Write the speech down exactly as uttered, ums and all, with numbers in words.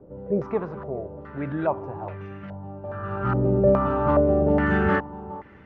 please give us a call. We'd love to help.